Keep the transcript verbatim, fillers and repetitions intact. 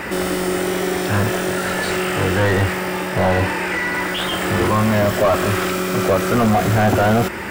đây đây con quạt quạt rất là mạnh, hai cái nó